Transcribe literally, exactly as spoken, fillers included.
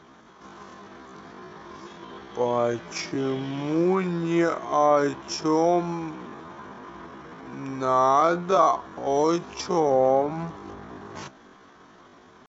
Почему ни о чем надо, о чем?